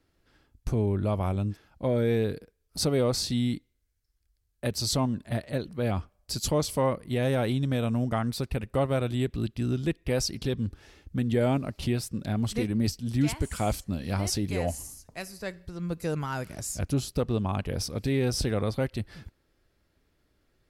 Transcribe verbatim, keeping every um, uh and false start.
på Love Island. Og øh, så vil jeg også sige, at sæsonen er alt værd. Til trods for, ja, jeg er enig med dig nogle gange, så kan det godt være, der lige er blevet givet lidt gas i klippen, men Jørgen og Kirsten er måske lidt det mest livsbekræftende, jeg har set gas. i år. Jeg synes, der er blevet givet meget gas. Ja, du synes, der er blevet meget gas, og det er sikkert også rigtigt.